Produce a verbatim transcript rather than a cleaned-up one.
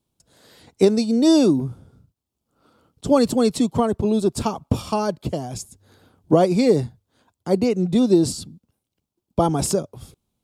In the new twenty twenty-two Chronic Palooza Top Podcast right here, I didn't do this by myself.